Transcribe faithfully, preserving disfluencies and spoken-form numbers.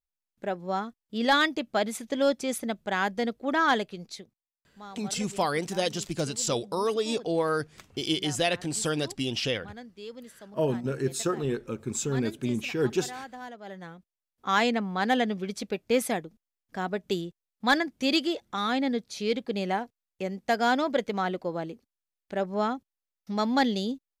ప్రభువా, ఇలాంటి పరిస్థితిలో చేసిన ప్రార్థన కూడా ఆలకించు. Too far into that just because it's so early, or is that a concern that's being shared? Oh, no, it's certainly a concern that's being shared. Just ఆయన మనలను విడిచిపెట్టేశాడు కాబట్టి మనం తిరిగి ఆయనను చేరుకునేలా ఎంతగానో బ్రతిమాలుకోవాలి. ప్రభువా, మమ్మల్ని